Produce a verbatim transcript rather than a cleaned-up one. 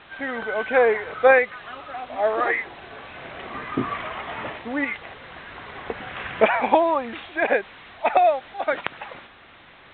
tube. Okay, thanks. All right. Sweet. Holy shit. Oh, fuck.